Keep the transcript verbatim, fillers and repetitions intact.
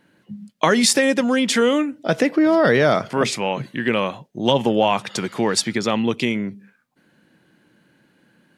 Are you staying at the Marine Troon? I think we are, yeah. First of all, you're going to love the walk to the course because I'm looking